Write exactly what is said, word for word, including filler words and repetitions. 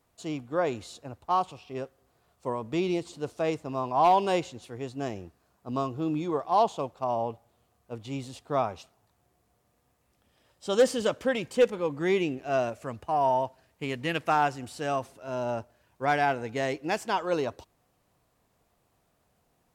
receive grace and apostleship for obedience to the faith among all nations for His name, among whom you are also called of Jesus Christ. So this is a pretty typical greeting uh, from Paul. He identifies himself uh, right out of the gate. And that's not really a